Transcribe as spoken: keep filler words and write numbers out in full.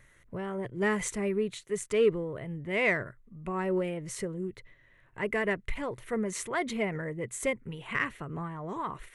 Well, at last I reached the stable, and there, by way of salute, I got a pelt from a sledge-hammer that sent me half a mile off.